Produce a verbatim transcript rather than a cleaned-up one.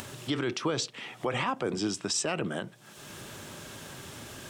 give it a twist. What happens is the sediment